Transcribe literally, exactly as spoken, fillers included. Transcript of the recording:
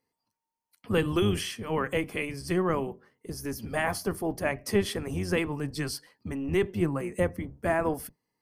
Lelouch, or A K A Zero, is this masterful tactician. He's able to just manipulate every battlefield